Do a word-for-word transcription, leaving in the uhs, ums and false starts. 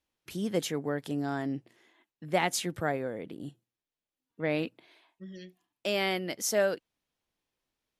P that you're working on, that's your priority, right? Mm-hmm. And so